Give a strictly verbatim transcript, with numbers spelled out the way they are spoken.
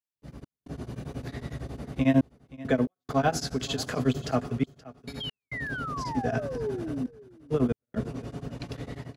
And, and we've got a glass which just covers the top of the bead. Top of the bead. See that a little bit better.